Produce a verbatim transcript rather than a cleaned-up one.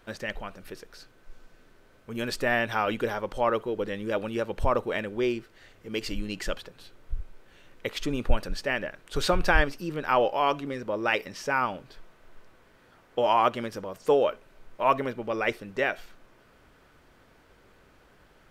understand quantum physics. When you understand how you could have a particle, but then you have when you have a particle and a wave, it makes a unique substance. Extremely important to understand that. So sometimes even our arguments about light and sound, or arguments about thought, arguments about life and death,